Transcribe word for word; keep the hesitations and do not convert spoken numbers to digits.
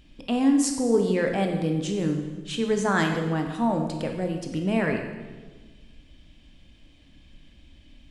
Anne's school year ended in June. She resigned and went home to get ready to be married.